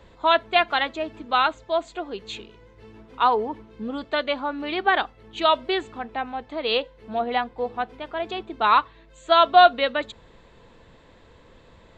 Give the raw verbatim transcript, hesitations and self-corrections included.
हत्या करा जायथिबा स्पष्ट होईछि। आउ मृतदेह मिलिबार चौबीस घंटा मध्यरे महिला को हत्या करा जायथिबा शव व्यवच्छेद